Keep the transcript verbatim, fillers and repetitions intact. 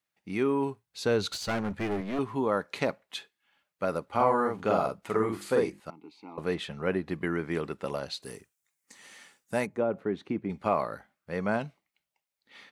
You, says Simon Peter, you who are kept by the power of God through faith unto salvation, ready to be revealed at the last day. Thank God for his keeping power. Amen?